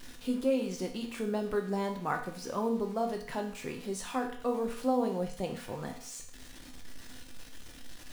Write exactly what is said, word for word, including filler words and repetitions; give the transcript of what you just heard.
He gazed at each remembered landmark of his own beloved country, his heart overflowing with thankfulness.